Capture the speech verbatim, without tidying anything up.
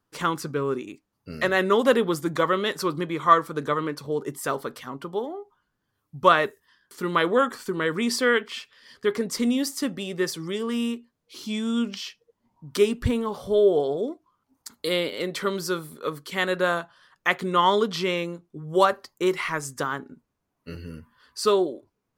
accountability. Mm. And I know that it was the government, so it's maybe hard for the government to hold itself accountable. But through my work, through my research, there continues to be this really huge gaping hole in, in terms of, of Canada acknowledging what it has done. Mm-hmm. So